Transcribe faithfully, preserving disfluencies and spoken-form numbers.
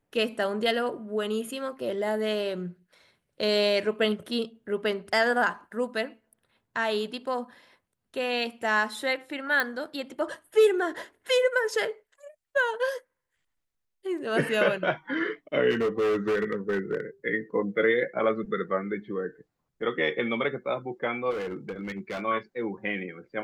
que está un diálogo buenísimo, que es la de eh, Rupert, Ki- Rupert, ah, Rupert, ahí tipo que está Shrek firmando y el tipo, firma, firma, Shrek, firma. Es demasiado bueno. Ay, no puede ser, no puede ser. Encontré a la superfan de Chueque. Creo que el nombre que estabas buscando del, del mexicano es Eugenio. Él se